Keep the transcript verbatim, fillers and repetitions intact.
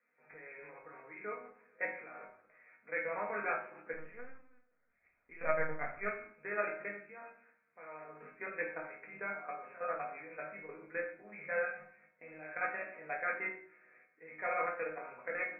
que hemos promovido es claro. Reclamamos la suspensión y la revocación de la licencia para la construcción de esta mezquita adosada a la vivienda tipo dúplex ubicada en la calle, en la calle eh, Cala Baño de las Mujeres,